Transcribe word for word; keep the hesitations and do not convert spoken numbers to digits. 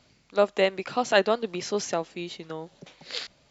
love them because I don't want to be so selfish you know